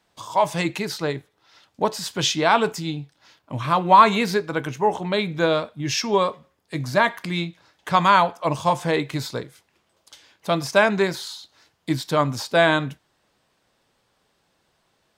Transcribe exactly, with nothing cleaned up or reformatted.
Chof Hei Kislev. What's the speciality? And how? Why is it that HaKadosh Baruch Hu made the Yeshua exactly come out on Chof Hei Kislev? To understand this is to understand